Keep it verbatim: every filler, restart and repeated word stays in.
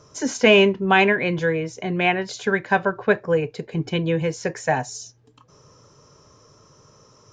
Sustained minor injuries and managed to recover quickly to continue his success.